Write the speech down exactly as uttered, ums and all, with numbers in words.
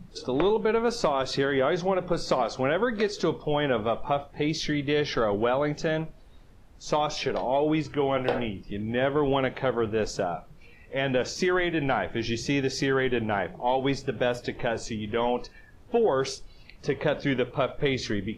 Just a little bit of a sauce here. You always want to put sauce. Whenever it gets to a point of a puff pastry dish or a Wellington, sauce should always go underneath. You never want to cover this up. And a serrated knife, as you see the serrated knife, always the best to cut so you don't force to cut through the puff pastry.